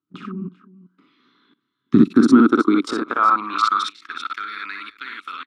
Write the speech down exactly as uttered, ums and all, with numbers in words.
Teďka jsme v takové centrální místnosti, kde není plně velké.